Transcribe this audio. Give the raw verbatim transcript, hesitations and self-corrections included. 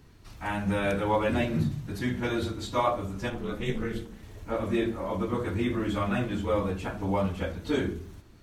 And uh, well, they're named, the two pillars at the start of the Temple of Hebrews, uh, of the of the book of Hebrews are named as well. They're chapter one and chapter two.